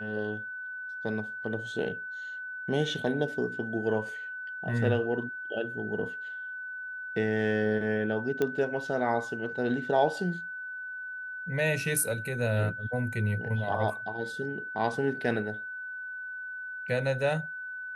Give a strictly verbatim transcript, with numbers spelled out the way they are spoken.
آه، استنى افكر في سؤال. ماشي، خلينا في, في الجغرافيا. هسألك امم برضه سؤال في الجغرافيا. إيه لو جيت قلت لك مثلا عاصمة، انت ليك في العواصم؟ ماشي، اسأل كده ماشي. ممكن يكون ماشي، أعرف. ع- عاصم عاصمة كندا. كندا.